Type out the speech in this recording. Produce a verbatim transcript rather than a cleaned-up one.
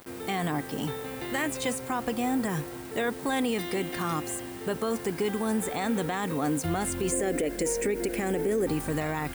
Anarchy. That's just propaganda. There are plenty of good cops, but both the good ones and the bad ones must be subject to strict accountability for their actions.